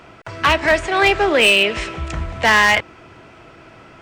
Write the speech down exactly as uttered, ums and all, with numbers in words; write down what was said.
I personally believe that